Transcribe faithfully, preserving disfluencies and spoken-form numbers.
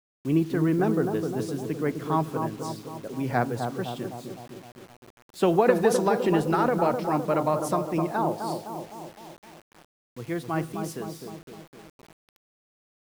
We need to remember this. This is the great confidence that we have as Christians. So what if this election is not about Trump, but about something else? Well, here's my thesis.